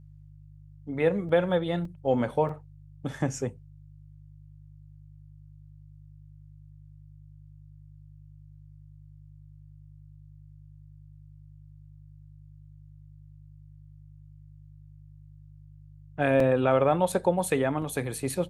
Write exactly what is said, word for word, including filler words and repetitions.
Ver- verme bien o mejor. Sí. Eh, la verdad no sé cómo se llaman los ejercicios,